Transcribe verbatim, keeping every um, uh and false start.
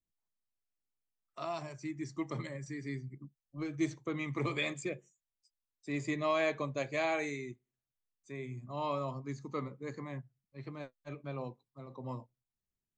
Ah, sí, discúlpame, sí, sí, disculpe mi imprudencia. Sí, sí, no voy a contagiar y sí, no, no, discúlpeme, déjeme, déjeme, me lo, me lo acomodo.